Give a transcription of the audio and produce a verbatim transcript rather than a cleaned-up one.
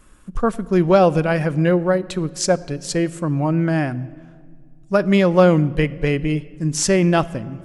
perfectly well that I have no right to accept it save from one man. Let me alone, big baby, and say nothing.